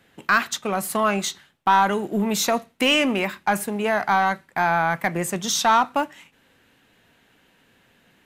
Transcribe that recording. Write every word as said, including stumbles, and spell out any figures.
articulações para o Michel Temer assumir a, a, a cabeça de chapa.